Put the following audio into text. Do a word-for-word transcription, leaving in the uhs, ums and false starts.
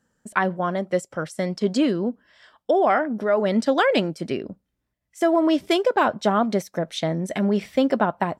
I wanted this person to do or grow into learning to do. So when we think about job descriptions and we think about that